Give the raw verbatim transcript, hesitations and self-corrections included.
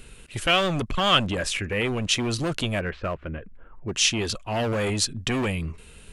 She fell in the pond yesterday when she was looking at herself in it, which she is always doing.